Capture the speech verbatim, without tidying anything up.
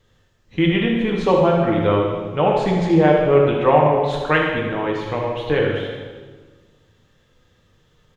He didn't feel so hungry, though, not since he had heard the drawn-out scraping noise from upstairs.